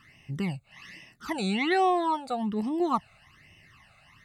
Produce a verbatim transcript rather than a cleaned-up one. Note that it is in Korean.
근데 한 일 년 정도 한 것 같아요.